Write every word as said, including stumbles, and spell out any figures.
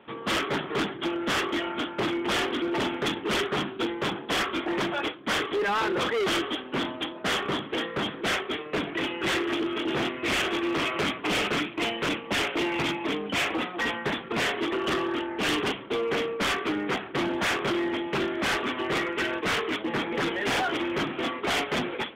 Tirando aquí.